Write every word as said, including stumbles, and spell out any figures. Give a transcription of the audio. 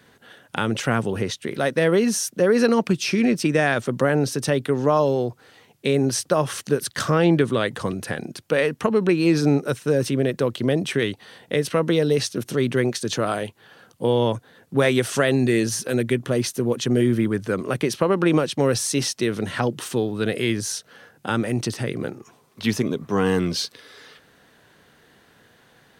um, travel history. Like there is there is an opportunity there for brands to take a role in stuff that's kind of like content, but it probably isn't a thirty-minute documentary. It's probably a list of three drinks to try, or where your friend is and a good place to watch a movie with them. Like it's probably much more assistive and helpful than it is um, entertainment. Do you think that brands